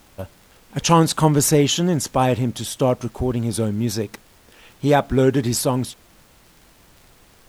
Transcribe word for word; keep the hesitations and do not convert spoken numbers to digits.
A chance conversation inspired him to start recording his own music. He uploaded his songs